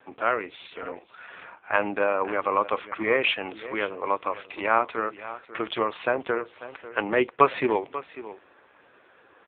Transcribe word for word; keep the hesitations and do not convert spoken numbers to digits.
in Paris, you know. And uh, we have a lot of creations, we have a lot of theater, cultural center, and make possible